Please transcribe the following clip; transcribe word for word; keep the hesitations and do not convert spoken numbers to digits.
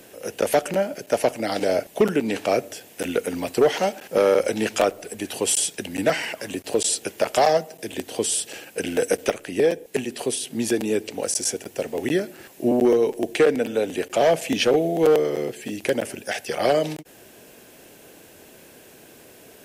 اتفقنا اتفقنا على كل النقاط المطروحة، النقاط اللي تخص المنح، اللي تخص التقاعد، اللي تخص الترقيات، اللي تخص ميزانيات المؤسسات التربوية. وكان اللقاء في جو في كنف الاحترام.